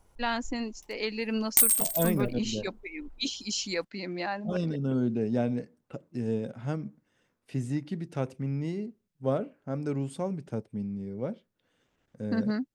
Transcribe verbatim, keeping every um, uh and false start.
Freelance'in işte ellerim nasır tutsun Aynen böyle iş öyle. yapayım. İş işi yapayım yani böyle. Aynen öyle. Yani ta- e, hem fiziki bir tatminliği var hem de ruhsal bir tatminliği var. Hı E, hı.